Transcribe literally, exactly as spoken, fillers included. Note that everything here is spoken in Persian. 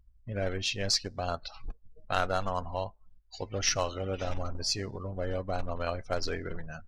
این روشی است که بعد بعداً آنها خود را شاغل در مهندسی علوم و یا برنامه‌های فضایی ببینند.